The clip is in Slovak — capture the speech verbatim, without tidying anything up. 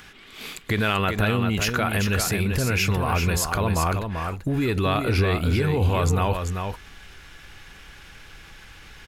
Generálna tajomníčka Amnesty International Agnes Callamard uviedla, že jeho hlas na